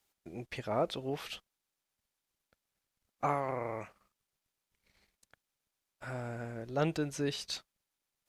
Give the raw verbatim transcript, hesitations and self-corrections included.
Ein Pirat ruft. Arr. Äh, Land in Sicht.